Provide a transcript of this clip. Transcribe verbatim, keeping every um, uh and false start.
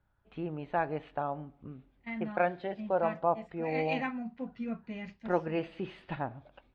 Sì, mi sa che sta un... Eh che no, Francesco era un po' infatti più era un po' più aperto, sì. progressista.